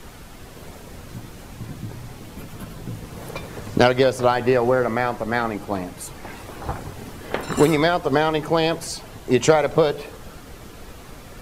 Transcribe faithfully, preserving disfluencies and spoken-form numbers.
That'll give us an idea where to mount the mounting clamps. When you mount the mounting clamps, you try to put